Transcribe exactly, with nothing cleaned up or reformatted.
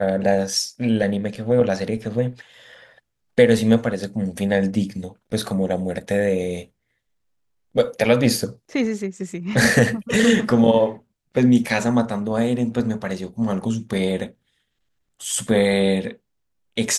la- las, el anime que fue o la serie que fue, pero sí me parece como un final digno, pues como la muerte de... Bueno, ¿te lo has visto? Sí, sí, sí, sí, sí. Como, pues mi casa matando a Eren, pues me pareció como algo súper, súper